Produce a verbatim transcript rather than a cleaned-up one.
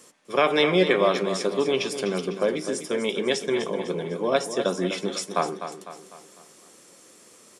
В равной мере важно и сотрудничество между правительствами и местными органами власти различных стран.